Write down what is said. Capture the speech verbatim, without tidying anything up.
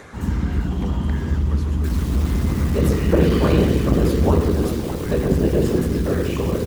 It's a pretty plain from this point to this point because the distance is very short.